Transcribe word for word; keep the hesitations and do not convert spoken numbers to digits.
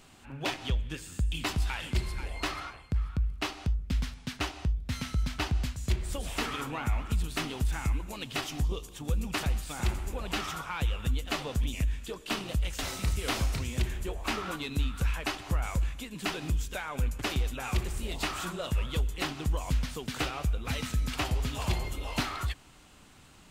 What? Yo, this is easy tight. So flip it around, Egypt's in your town. I wanna get you hooked to a new type sound. I wanna get you higher than you ever been. Yo, king of ecstasy's here, my friend. Yo, I'm the one you need to hype the crowd. Get into the new style and play it loud. It's the Egyptian lover, yo, in the raw. So cut out the lights and call the law.